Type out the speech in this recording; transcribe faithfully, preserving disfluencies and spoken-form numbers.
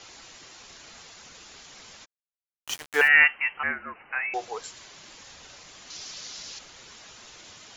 Чемпионат области.